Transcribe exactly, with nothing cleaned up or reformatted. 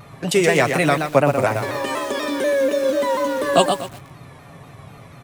म्हणजे या यात्रेला परंपरा आहे.